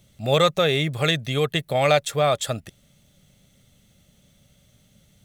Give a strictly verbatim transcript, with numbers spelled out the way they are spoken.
ମୋର ତ ଏଇଭଳି ଦିଓଟି କଅଁଳା ଛୁଆ ଅଛନ୍ତି ।